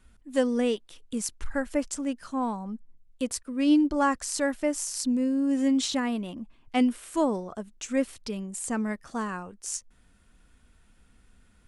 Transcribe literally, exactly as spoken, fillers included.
The lake is perfectly calm, its green-black surface smooth and shining, and full of drifting summer clouds.